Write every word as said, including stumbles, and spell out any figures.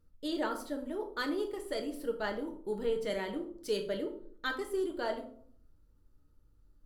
ఈ రాష్ట్రంలో అనేక సరీసృపాలు, ఉభయచరాలు, చేపలు, అకశేరుకాలు,